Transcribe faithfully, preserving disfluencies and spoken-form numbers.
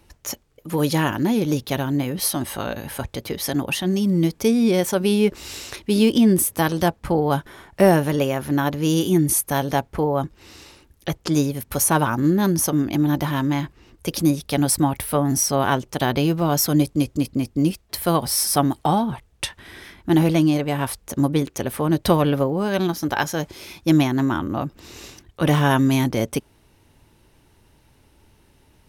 Vår hjärna är ju likadan nu som för fyrtio tusen år sedan inuti. Så vi är ju, vi är ju inställda på överlevnad. Vi är inställda på ett liv på savannen. Som, jag menar det här med tekniken och smartphones och allt det där. Det är ju bara så nytt, nytt, nytt, nytt, nytt för oss som art. Men hur länge är det vi har haft mobiltelefoner? tolv år eller något sånt där. Alltså gemene man. Och, och det här med te-